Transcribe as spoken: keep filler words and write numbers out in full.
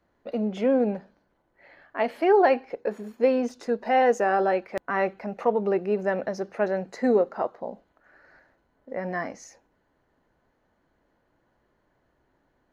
in June. I feel like these two pairs are like, I can probably give them as a present to a couple. They're nice.